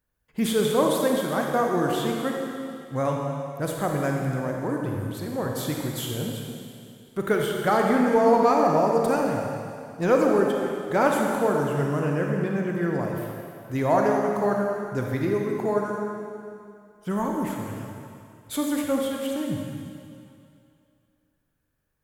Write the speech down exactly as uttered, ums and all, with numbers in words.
He says, those things that I thought were secret, well, that's probably not even the right word to use. They weren't secret sins. Because God, you knew all about them all the time. In other words, God's recorder has been running every minute of your life. The audio recorder, the video recorder, they're always running. So there's no such thing.